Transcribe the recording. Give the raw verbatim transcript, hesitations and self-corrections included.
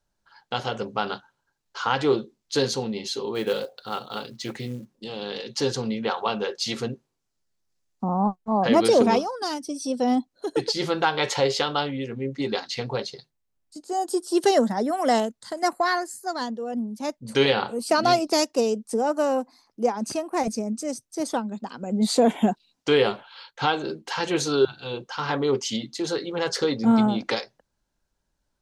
那他怎么办呢？他就赠送你所谓的呃呃，就跟呃赠送你两万的积分。哦哦，那这有啥用呢？这积分？这积分大概才相当于人民币两千块钱。这这这积分有啥用嘞？他那花了四万多，你才对呀、啊，相当于再给折个两千块钱，这这算个哪门子事儿啊？对呀、啊，他他就是呃，他还没有提，就是因为他车已经给你改。嗯